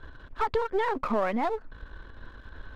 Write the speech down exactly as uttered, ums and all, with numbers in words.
I don't know, Coronel.